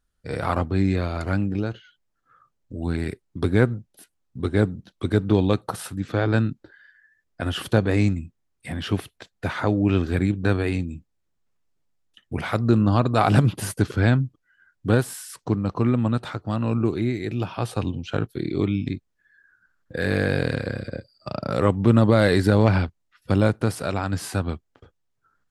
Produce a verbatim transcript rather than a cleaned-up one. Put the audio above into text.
آه، عربية رانجلر. وبجد بجد بجد والله القصة دي فعلا أنا شفتها بعيني. يعني شفت التحول الغريب ده بعيني، ولحد النهاردة علامة استفهام. بس كنا كل ما نضحك معاه نقول له ايه ايه اللي حصل مش عارف ايه، يقول لي آه ربنا بقى إذا وهب فلا تسأل عن السبب.